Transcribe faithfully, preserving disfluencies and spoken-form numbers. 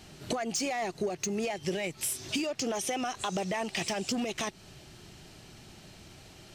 kwa njia ya kuwatumia threats. Hiyo tunasema abadan katan, tumeka